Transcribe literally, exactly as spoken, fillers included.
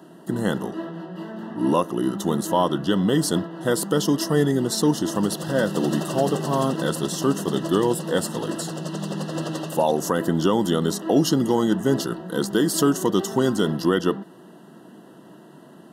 can handle. Luckily, the twins' father, Jim Mason, has special training and associates from his past that will be called upon as the search for the girls escalates. Follow Frank and Jonesy on this ocean-going adventure as they search for the twins and dredge up